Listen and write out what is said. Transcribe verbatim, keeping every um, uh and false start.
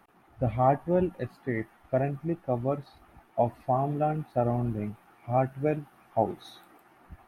The Hartwell estate currently covers of farmland surrounding Hartwell House.